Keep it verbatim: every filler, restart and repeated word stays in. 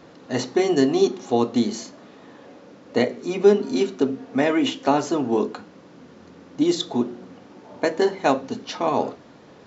explained the need for this, that even if the marriage doesn't work, this could better help the child